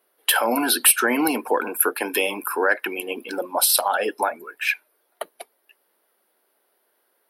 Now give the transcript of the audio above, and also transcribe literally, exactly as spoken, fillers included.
Tone is extremely important for conveying correct meaning in the Maasai language.